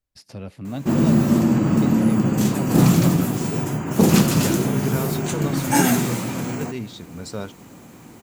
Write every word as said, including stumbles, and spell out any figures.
tarafından birazcık da nasıl değişir. Mesela